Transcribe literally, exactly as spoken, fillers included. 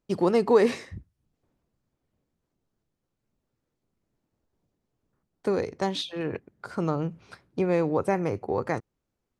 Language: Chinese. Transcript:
比国内贵。对，但是可能因为我在美国感。